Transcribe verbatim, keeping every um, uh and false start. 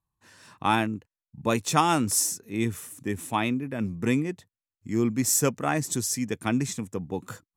And by chance, if they find it and bring it, you'll be surprised to see the condition of the book.